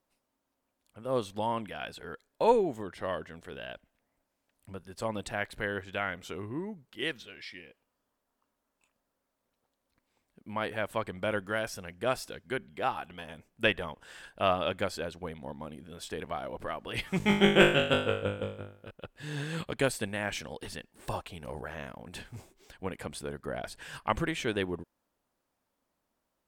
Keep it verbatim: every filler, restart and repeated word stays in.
those lawn guys are overcharging for that. But it's on the taxpayer's dime, so who gives a shit? It might have fucking better grass than Augusta. Good God, man. They don't. Uh, Augusta has way more money than the state of Iowa, probably. Augusta National isn't fucking around when it comes to their grass. I'm pretty sure they would